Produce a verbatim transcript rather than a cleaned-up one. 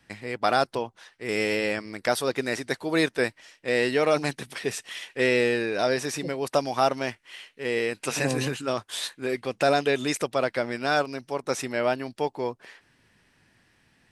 eh, barato eh, en caso de que necesites cubrirte. Eh, yo realmente pues eh, a veces sí me gusta mojarme, eh, Claro. entonces no, de- con tal andar listo para caminar, no importa si me baño un poco.